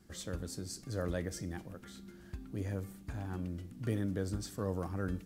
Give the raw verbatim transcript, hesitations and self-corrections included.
Our service is, is our legacy networks. We have um, been in business for over one hundred